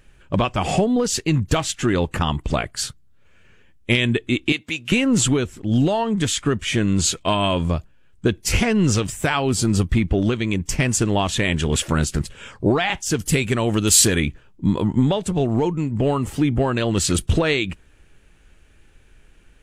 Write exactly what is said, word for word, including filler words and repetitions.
about the homeless industrial complex. And it begins with long descriptions of the tens of thousands of people living in tents in Los Angeles, for instance. Rats have taken over the city. M- multiple rodent-borne, flea-borne illnesses, plague.